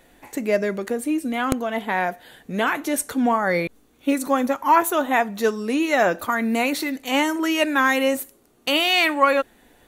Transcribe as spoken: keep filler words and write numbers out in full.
together, because he's now going to have not just Kamari, he's going to also have Jalea, Carnation, and Leonidas, and Royal.